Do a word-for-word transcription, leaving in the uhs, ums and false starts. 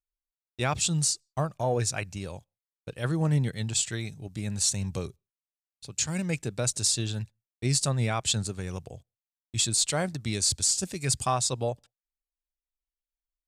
The options aren't always ideal, but everyone in your industry will be in the same boat. So try to make the best decision based on the options available. You should strive to be as specific as possible